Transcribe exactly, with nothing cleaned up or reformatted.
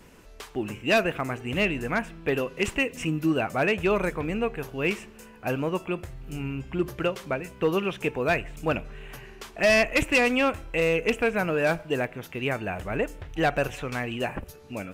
publicidad, deja más dinero y demás, pero este sin duda, ¿vale? Yo os recomiendo que juguéis al modo Club, um, Club Pro, ¿vale? Todos los que podáis. Bueno, eh, este año, eh, esta es la novedad de la que os quería hablar, ¿vale? La personalidad. Bueno,